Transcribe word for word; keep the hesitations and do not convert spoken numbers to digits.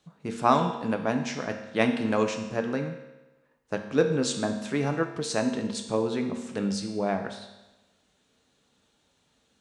He found in a venture at Yankee Notion peddling that glibness meant three hundred percent in disposing of flimsy wares.